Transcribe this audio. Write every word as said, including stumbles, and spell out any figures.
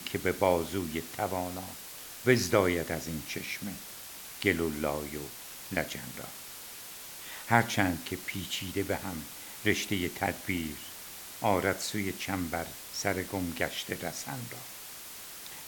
که به بازوی توانا وزداید از این چشمه گل و لای و لجن را. هرچند که پیچیده به هم رشته تدبیر آرد سوی چنبر سر گم گشته رسن را.